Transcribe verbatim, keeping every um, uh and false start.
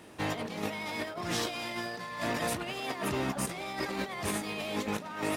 And if an ocean lies between us, I'll send a message across